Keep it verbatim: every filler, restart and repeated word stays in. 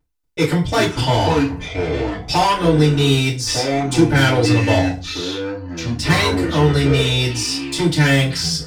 It can play Pong. Pong only needs two paddles and a ball. Tank only needs two tanks,